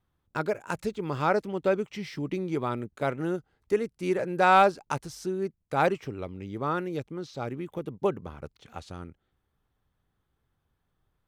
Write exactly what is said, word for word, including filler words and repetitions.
اگر اتھٕچ مہارت مُطٲبِق چھِ شوٹنگ یِوان کرنہٕ، تیٚلہِ تیر انداز اتھہٕ سۭتۍ تارِ چھُ لَمانہٕ یِوان، یتھ منٛز ساروِی کھۄتہٕ بٔڑ مہارت چھِ آسان۔